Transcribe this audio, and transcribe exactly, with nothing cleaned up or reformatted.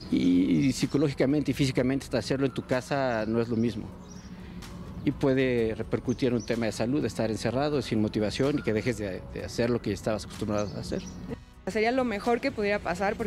Y psicológicamente y físicamente hacerlo en tu casa no es lo mismo. Y puede repercutir en un tema de salud, estar encerrado, sin motivación y que dejes de, de hacer lo que estabas acostumbrado a hacer. Sería lo mejor que pudiera pasar.